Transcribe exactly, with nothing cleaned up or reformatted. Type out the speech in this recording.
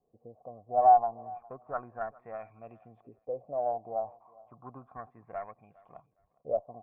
vysokom vzdelávaní, špecializáciách, medicínskych technológiách či budúcnosti zdravotníctva. Ja som